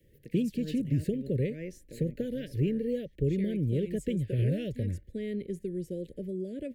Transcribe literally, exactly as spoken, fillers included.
ᱤᱧ ᱠᱤᱪᱷᱤ ᱫᱤᱥᱚᱢ ᱠᱚᱨᱮ ᱥᱚᱨᱠᱟᱨᱟᱜ ᱨᱤᱱ ᱨᱮᱭᱟᱜ ᱯᱚᱨᱤᱢᱟᱱ ᱧᱮᱞ ᱠᱟᱛᱮᱧ ᱦᱟᱦᱟᱲᱟ ᱟᱠᱟᱱᱟ।